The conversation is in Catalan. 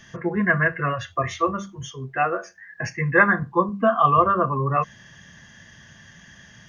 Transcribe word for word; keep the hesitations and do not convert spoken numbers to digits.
que puguin emetre les persones consultades es tindran en compte a l'hora de valorar